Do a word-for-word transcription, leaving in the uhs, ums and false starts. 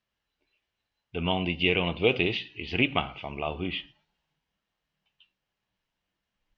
De man dy't hjir oan it wurd is, is Rypma fan Blauhûs.